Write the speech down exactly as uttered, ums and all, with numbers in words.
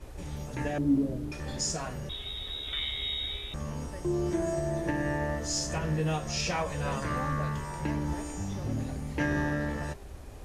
And then the sun. Standing up, shouting out.